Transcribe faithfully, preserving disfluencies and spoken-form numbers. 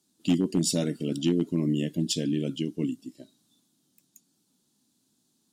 Chi può pensare che la geoeconomia cancelli la geopolitica?